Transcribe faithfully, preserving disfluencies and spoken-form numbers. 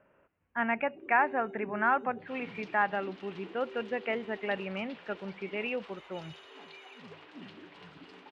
En aquest cas, el tribunal pot sol·licitar de l'opositor tots aquells aclariments que consideri oportuns.